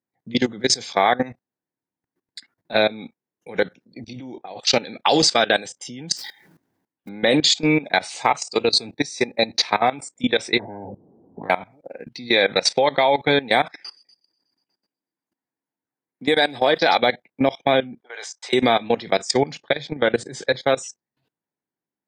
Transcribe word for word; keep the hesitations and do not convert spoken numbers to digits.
wie du gewisse Fragen ähm, oder wie du auch schon im Auswahl deines Teams Menschen erfasst oder so ein bisschen enttarnst, die das eben, ja, die dir das vorgaukeln, ja. Wir werden heute aber nochmal über das Thema Motivation sprechen, weil das ist etwas,